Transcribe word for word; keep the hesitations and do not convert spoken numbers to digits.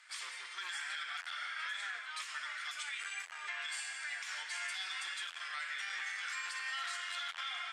So for ladies and gentlemen, I have the pleasure of touring the country with this most talented gentleman right here. Ladies and gentlemen, Mister Marshall.